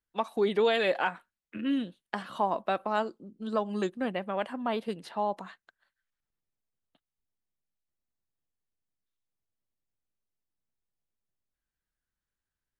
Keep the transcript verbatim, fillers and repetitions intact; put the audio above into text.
มาคุยด้วยเลยอ่ะอืมอ่ะขอแบบว่าลงลึกหน่อยได้ไหมว่าทำไมถึงชอบอ่ะ